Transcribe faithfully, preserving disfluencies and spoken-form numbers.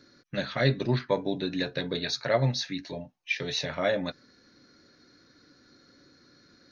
Нехай дружба буде для тебе яскравим світлом, що осягає мети.